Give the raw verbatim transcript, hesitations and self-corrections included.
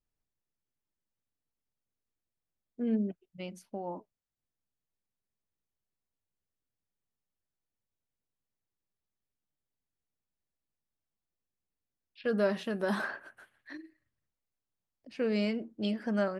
嗯，没错。是的，是的，说明你可能